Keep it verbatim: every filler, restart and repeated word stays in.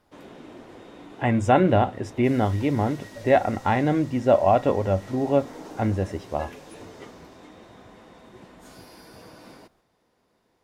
Ein Sander ist demnach jemand, der an einem dieser Orte oder Flure ansässig war.